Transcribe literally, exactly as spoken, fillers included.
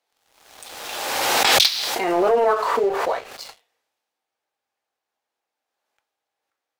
And a little more cool white.